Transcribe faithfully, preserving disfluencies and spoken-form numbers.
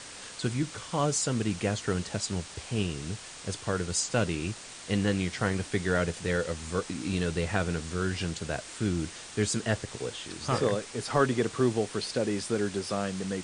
So if you cause somebody gastrointestinal pain as part of a study, and then you're trying to figure out if they're aver- you know they have an aversion to that food, there's some ethical issues. Huh. So it's hard to get approval for studies that are designed to make